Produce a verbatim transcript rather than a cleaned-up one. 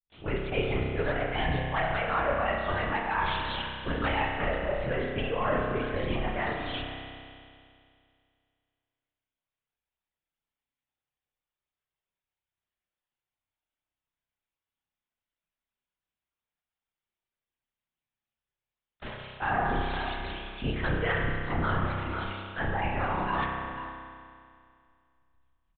was taken to the event like my daughter was. Oh my gosh, with my ex-husband, who is the yours, revisiting events. Uh, he comes down and on, and I go,